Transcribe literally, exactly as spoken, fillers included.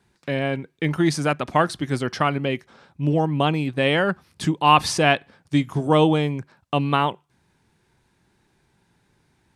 and increases at the parks because they're trying to make more money there to offset the growing amount